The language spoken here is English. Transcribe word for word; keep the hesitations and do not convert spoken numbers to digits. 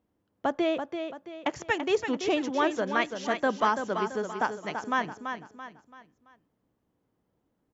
But they, but they, but they expect this to change once the night shuttle bus services starts next month.